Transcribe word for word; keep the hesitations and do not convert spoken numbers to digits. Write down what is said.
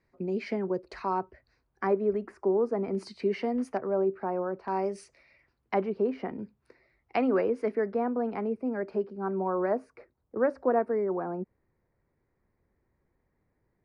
nation with top Ivy League schools and institutions that really prioritize education. Anyways, if you're gambling anything or taking on more risk, risk whatever you're willing.